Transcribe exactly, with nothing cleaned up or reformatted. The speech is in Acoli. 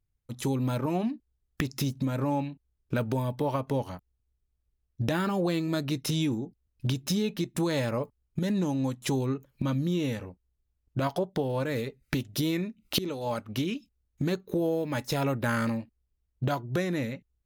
cul marom pi tic marom labongo apoka apoka. Dano weng ma gitiyo gitye ki twero me nongo cul ma myero dok opore pi gin ki luotgi me kwo macalo dano dok bene